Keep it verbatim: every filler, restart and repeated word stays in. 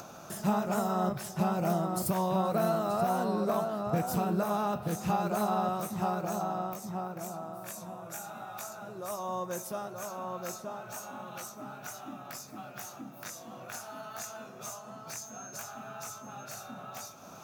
حرم حرم صار الله به طلب حرم حرم حرم الله به طلب